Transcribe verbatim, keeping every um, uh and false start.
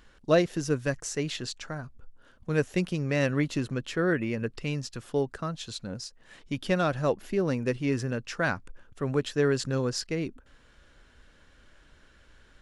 Life is a vexatious trap. When a thinking man reaches maturity and attains to full consciousness, he cannot help feeling that he is in a trap from which there is no escape.